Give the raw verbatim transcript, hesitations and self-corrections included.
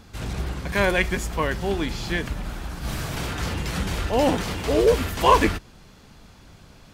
I kinda like this part. Holy shit. Oh, oh fuck!